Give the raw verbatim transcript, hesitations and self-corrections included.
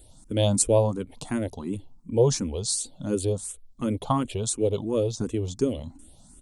The man swallowed it mechanically, motionless, as if unconscious what it was that he was doing.